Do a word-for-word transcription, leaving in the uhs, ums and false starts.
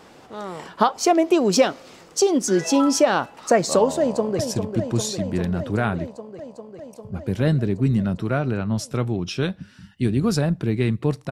嗯，好，下面第五项，禁止惊吓在熟睡中的 essere il più possibile naturali. Ma per rendere quindi naturale la nostra voce, io dico sempre che è importante